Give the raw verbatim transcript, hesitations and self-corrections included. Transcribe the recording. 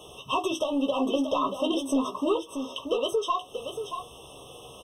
Hätte ich dann wieder einen Blinddarm, finde ich ziemlich cool. Der Wissenschaft, der Wissenschaft.